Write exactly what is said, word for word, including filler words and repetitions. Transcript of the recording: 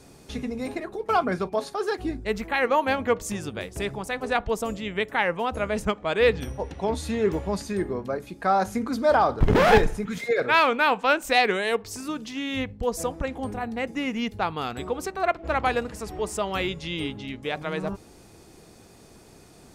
Achei que ninguém queria comprar, mas eu posso fazer aqui. É de carvão mesmo que eu preciso, velho. Você consegue fazer a poção de ver carvão através da parede? Consigo, consigo. Vai ficar cinco esmeraldas. cinco dinheiro. Não, não, falando sério. Eu preciso de poção pra encontrar netherita, mano. E como você tá tra trabalhando com essas poções aí de, de ver através da...